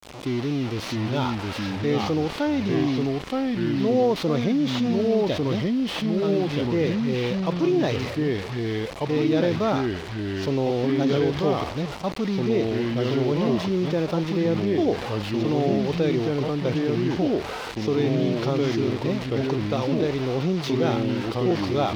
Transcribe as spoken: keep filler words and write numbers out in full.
ているんですが、えー、そのお便りのその返信みたいなね、感じで、えー、アプリ内で、えー、やれば、そのラジオトークのね、アプリでラジオ返信みたいな感じでやると、そのお便りを送った人にも、それに関するね、送ったお便りのお返事が、多くが